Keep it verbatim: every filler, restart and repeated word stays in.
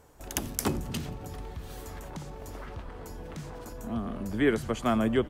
Дверь распашная, она идет